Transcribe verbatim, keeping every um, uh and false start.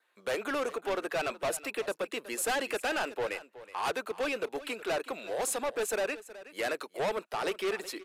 பெங்களூருக்கு போறதுக்கான பஸ் டிக்கெட்டை பத்தி விசாரிக்கத்தான் நான் போனேன். அதுக்கு போய் இந்த புக்கிங் கிளார்க் மோசமா பேசுறாரு. எனக்கு கோபம் தலைக்கேறிடுச்சு.